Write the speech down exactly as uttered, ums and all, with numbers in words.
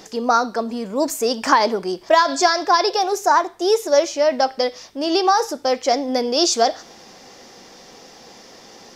उसकी मां गंभीर रूप से घायल हो गई। प्राप्त जानकारी के अनुसार तीस वर्षीय डॉक्टर नीलिमा सुपरचंद नंदेश्वर